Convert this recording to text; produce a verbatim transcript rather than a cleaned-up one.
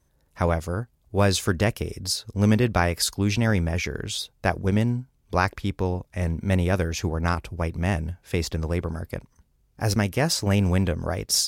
however, was for decades limited by exclusionary measures that women, Black people, and many others who were not white men faced in the labor market. As my guest Lane Windham writes,